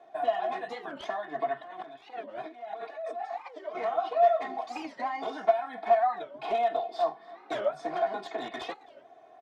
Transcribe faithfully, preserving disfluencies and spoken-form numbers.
I had a different charger, but it broke in the shit. These guys. Those are battery powered candles. Oh, yeah, that's exactly. That's good. You can ship.